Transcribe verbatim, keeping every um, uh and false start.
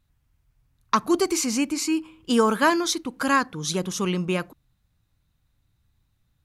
Ακούτε τη συζήτηση «Η οργάνωση του κράτους για τους Ολυμπιακούς».